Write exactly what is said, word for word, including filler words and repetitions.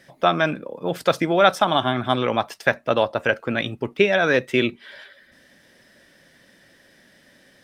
Men oftast i vårat sammanhang handlar det om att tvätta data för att kunna importera det till